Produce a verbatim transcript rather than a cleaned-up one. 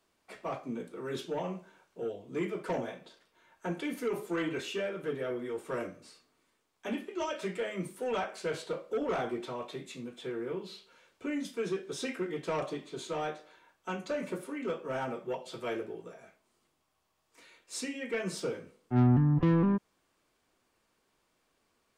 button if there is one, or leave a comment. And do feel free to share the video with your friends. And if you'd like to gain full access to all our guitar teaching materials, please visit the Secret Guitar Teacher site and take a free look round at what's available there. See you again soon.